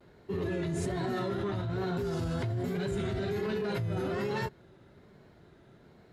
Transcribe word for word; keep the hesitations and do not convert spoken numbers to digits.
bersama. Masih kita lihat